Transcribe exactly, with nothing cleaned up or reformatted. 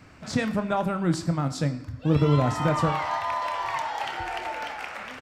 Tim from Nelthorne Roost, come out and sing a little bit with us, if that's all right.